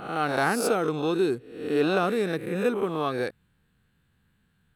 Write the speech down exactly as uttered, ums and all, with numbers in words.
நான் டான்ஸ் ஆடும்போது எல்லாரும் என்னை கிண்டல் பண்ணுவாங்க.